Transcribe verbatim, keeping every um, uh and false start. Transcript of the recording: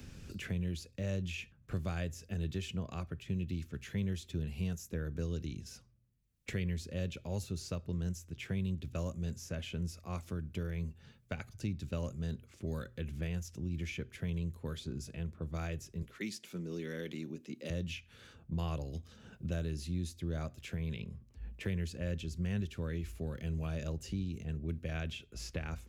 The Trainer's Edge provides an additional opportunity for trainers to enhance their abilities. Trainer's Edge also supplements the training development sessions offered during faculty development for advanced leadership training courses and provides increased familiarity with the Edge model that is used throughout the training. Trainer's Edge is mandatory for N Y L T and Wood Badge staff